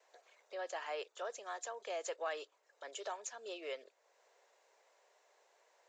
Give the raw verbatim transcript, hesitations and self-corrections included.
呢位就係佐治亞州嘅席位，民主黨參議員